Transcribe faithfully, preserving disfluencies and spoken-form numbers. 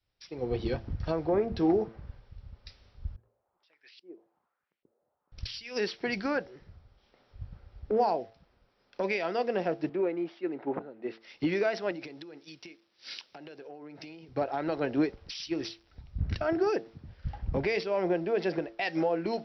thing over here. I'm going to check the shield. Shield is pretty good. Wow. Okay, I'm not gonna have to do any shield improvements on this. If you guys want, you can do an E-tape under the O-ring thingy, but I'm not gonna do it. Shield is darn good. Okay, so what I'm gonna do is just gonna add more loop.